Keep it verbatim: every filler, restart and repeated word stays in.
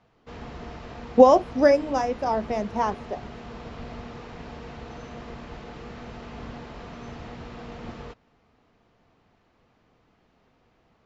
Wolf ring lights are fantastic.